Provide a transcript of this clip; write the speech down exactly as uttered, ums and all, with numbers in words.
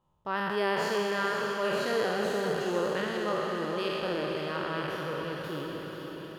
ꯄꯥꯟꯗ꯭ꯌꯥ ꯁꯤꯡꯅ ꯍꯣꯏꯁꯜ ꯑꯃꯁꯨꯡ ꯖꯣꯔ ꯑꯅꯤꯃꯛꯄꯨ ꯂꯦꯞꯄ ꯂꯩꯇꯅ ꯉꯥꯏꯊꯤꯕ ꯄꯤꯈꯤ꯫